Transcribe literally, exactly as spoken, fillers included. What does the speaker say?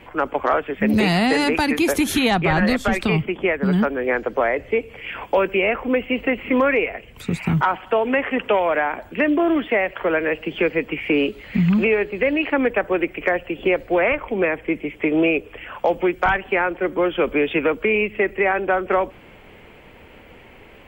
έχουν αποχρώσεις ενδείξεις. Ναι, επαρκή στοιχεία πάντως. Επαρκή στοιχεία, τέλος πάντων, ναι. για να το πω έτσι. Ότι έχουμε σύσταση συμμορίας. Σωστά. Αυτό μέχρι τώρα δεν μπορούσε εύκολα να στοιχειοθετηθεί, mm-hmm. διότι δεν είχαμε τα αποδεικτικά στοιχεία που έχουμε αυτή τη στιγμή, όπου υπάρχει άνθρωπος ο οποίος ειδοποίησε τριάντα ανθρώπους.